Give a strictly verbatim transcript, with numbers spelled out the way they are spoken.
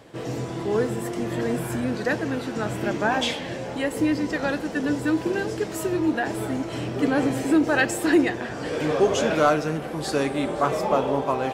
Coisas que influenciam diretamente no nosso trabalho, e assim a gente agora está tendo a visão que não, que é possível mudar sim, que nós não precisamos parar de sonhar. Em poucos lugares a gente consegue participar de uma palestra